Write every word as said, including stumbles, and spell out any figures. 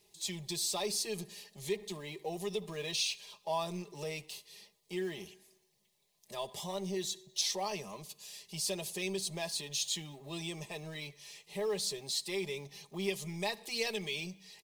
to decisive victory over the British on Lake Erie. Now, upon his triumph, he sent a famous message to William Henry Harrison stating, "We have met the enemy